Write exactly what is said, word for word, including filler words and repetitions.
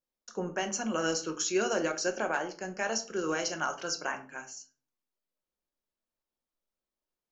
compensen la destrucció de llocs de treball que encara es produeix en altres branques.